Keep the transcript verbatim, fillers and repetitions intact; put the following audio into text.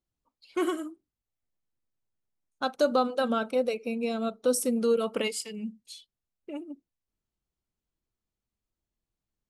अब तो बम धमाके देखेंगे हम, अब तो सिंदूर ऑपरेशन।